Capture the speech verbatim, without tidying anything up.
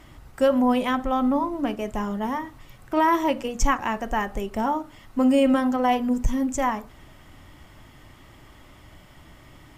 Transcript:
cứ môi áp lo nông mấy cái tàu ra Kla hay cái chắc à cái ta tây cao mà người mang cái lại nụ than chạy